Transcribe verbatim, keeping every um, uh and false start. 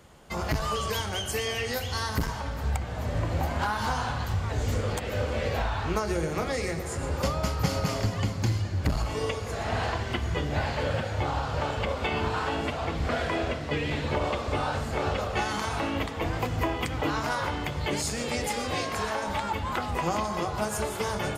I was gonna tell you I, uh-huh. No, yo, yo, no me digas. Uh-huh, you should be to me down. Oh, I was gonna